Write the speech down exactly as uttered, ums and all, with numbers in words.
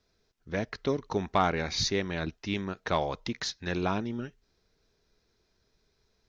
Vector compare assieme al Team Chaotix nell'anime